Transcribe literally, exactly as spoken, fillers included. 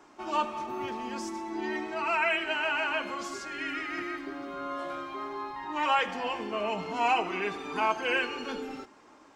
The prettiest thing I've ever seen. Well, I don't know how it happened.